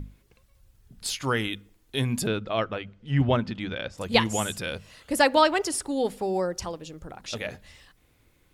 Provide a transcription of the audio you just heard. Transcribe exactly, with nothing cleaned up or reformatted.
straight into art, like you wanted to do this, like yes. you wanted to. Because I well, I went to school for television production. Okay.